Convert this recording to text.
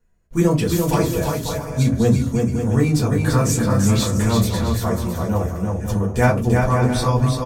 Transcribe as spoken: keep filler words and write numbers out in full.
We don't just we don't fight, just fight, fight, fight. We win, we win. Marines are the constant nation council fighting for no, through adaptable problem solving.